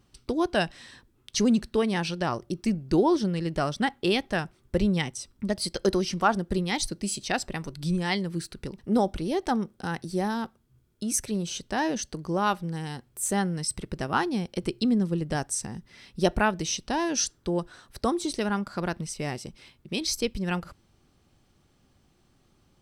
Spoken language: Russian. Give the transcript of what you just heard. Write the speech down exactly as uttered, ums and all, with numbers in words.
что-то, чего никто не ожидал, и ты должен или должна это принять. Да, то есть это, это очень важно, принять, что ты сейчас прям вот гениально выступил. Но при этом а, я искренне считаю, что главная ценность преподавания — это именно валидация. Я правда считаю, что в том числе в рамках обратной связи, в меньшей степени в рамках